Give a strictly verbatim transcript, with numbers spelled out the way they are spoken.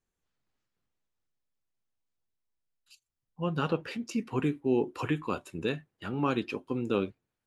어, 나도 팬티 버리고, 버릴 것 같은데? 양말이 조금 더